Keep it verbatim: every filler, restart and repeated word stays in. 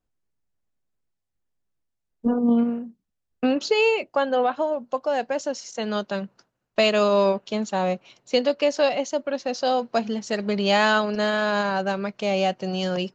Mm, mm, sí, cuando bajo un poco de peso sí se notan, pero quién sabe. Siento que eso, ese proceso pues le serviría a una dama que haya tenido hijos.